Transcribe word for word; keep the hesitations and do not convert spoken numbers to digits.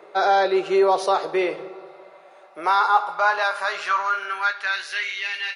آله وصحبه. ما أقبل فجر وتزينت